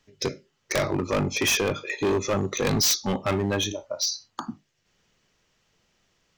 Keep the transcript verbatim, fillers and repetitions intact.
Karl von Fischer et Leo von Klenz ont aménagé la place.